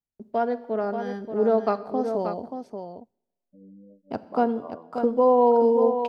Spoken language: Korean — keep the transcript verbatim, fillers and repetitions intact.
못 받을 받을 거라는 우려가 거라는 우려가 커서 커서 약간 맞아. 약간 그거 그거